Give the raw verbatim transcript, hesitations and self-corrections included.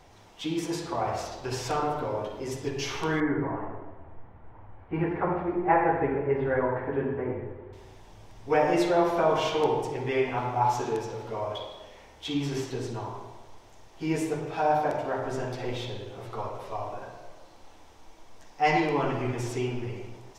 Jesus Christ, the Son of God, is the true vine. He has come to be everything that Israel couldn't be. Where Israel fell short in being ambassadors of God, Jesus does not. He is the perfect representation of God the Father. Anyone who has seen me